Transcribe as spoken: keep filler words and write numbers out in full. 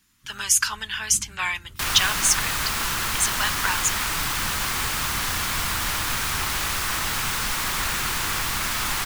The most common host environment for JavaScript is a web browser.